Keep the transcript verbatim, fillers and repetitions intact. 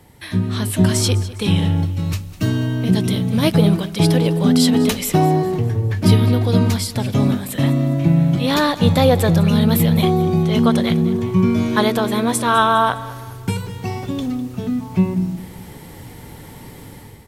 恥ずかしいっていう。えだってマイクに向かって一人でこうやって喋ってるんですよ。自分の子供がしてたらどう思います？いやー痛いやつだと思われますよね。ということでありがとうございました。